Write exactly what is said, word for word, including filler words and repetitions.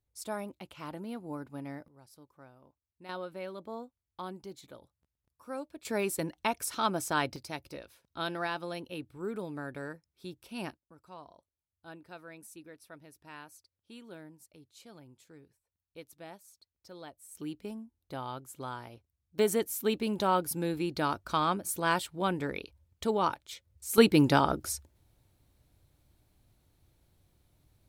starring Academy Award winner Russell Crowe. Now available on digital. Crowe portrays an ex-homicide detective, unraveling a brutal murder he can't recall. Uncovering secrets from his past, he learns a chilling truth. It's best to let sleeping dogs lie. Visit sleepingdogsmovie.com slash Wondery to watch Sleeping Dogs.